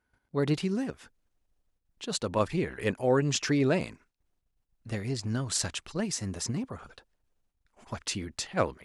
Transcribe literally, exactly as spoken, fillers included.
Where did he live? Just above here, in Orange Tree Lane. There is no such place in this neighborhood. What do you tell me?